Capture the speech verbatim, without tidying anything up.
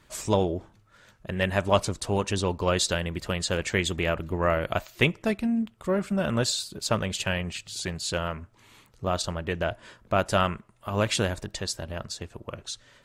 floor, and then have lots of torches or glowstone in between so the trees will be able to grow. I think they can grow from that, unless something's changed since um, last time I did that. But um, I'll actually have to test that out and see if it works.